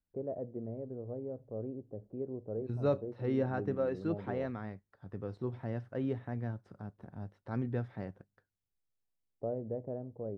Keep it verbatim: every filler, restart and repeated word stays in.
المشكلة قد ما هي بتغير طريقة تفكير وطريقة بالظبط، هي نظرتي هتبقى اسلوب حياة للموضوع. معاك، هتبقى اسلوب حياة في اي حاجة هت... هت... هتتعامل بيها في حياتك. طيب ده كلام كويس.